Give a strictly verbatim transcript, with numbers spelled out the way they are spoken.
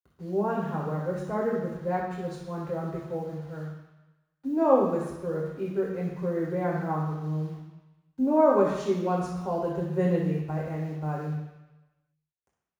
One, however, started with rapturous wonder on beholding her. No whisper of eager inquiry ran round the room, nor was she once called a divinity by anybody.